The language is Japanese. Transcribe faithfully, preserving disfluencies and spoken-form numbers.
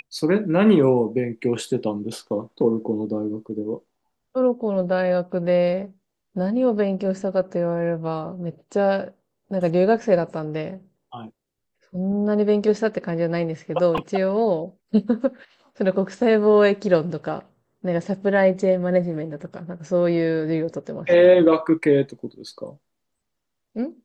それ、何を勉強してたんですか、トルコの大学では。トルコの大学で何を勉強したかと言われれば、めっちゃ、なんか留学生だったんで、はい。そんなに勉強したって感じじゃないんですけど、一応、その国際貿易論とか、なんかサプライチェーンマネジメントとか、なんかそういう授業を取ってました。経営学系ってことですか？ん